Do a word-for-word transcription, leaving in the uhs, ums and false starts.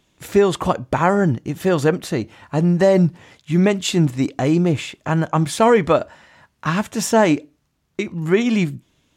feels quite barren. It feels empty. And then you mentioned the Amish, and I'm sorry, but I have to say, it really